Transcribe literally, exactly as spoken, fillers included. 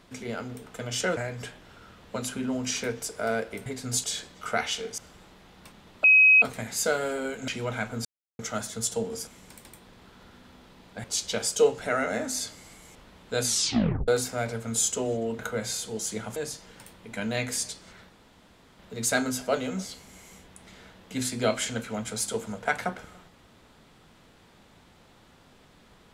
I'm going to show, and once we launch it, uh, it instant crashes. Okay, so see what happens when it tries to install this. Let's just install ParaOS. This those that have installed macOS will see how it is. You go next. It examines the volumes. Gives you the option if you want to install from a backup.